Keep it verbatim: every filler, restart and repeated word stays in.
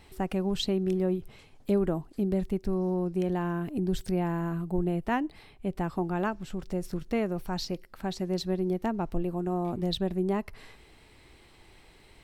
Zakegu sei milioi euro inbertitu diela industria guneetan, eta jongala pues, urte ez urte edo fase, fase desberdinetan, ba, poligono desberdinak